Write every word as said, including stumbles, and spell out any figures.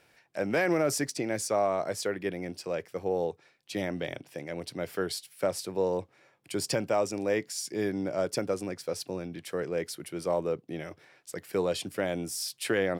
And then when I was sixteen, I saw, I started getting into like the whole jam band thing. I went to my first festival, which was ten thousand Lakes in uh, ten thousand Lakes Festival in Detroit Lakes, which was all the, you know, it's like Phil Lesh and Friends, Trey on